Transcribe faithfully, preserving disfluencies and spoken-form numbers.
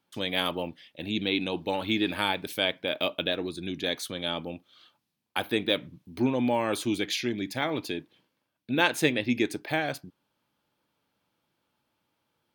Swing album, and he made no bone. He didn't hide the fact that uh, that it was a New Jack Swing album. I think that Bruno Mars, who's extremely talented, not saying that he gets a pass,